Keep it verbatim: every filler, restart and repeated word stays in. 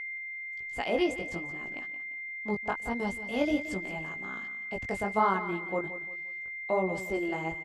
Sä edistit sun unelmia, mutta sä myös elit sun elämää, etkä sä vaan niin kun ollut silleen, että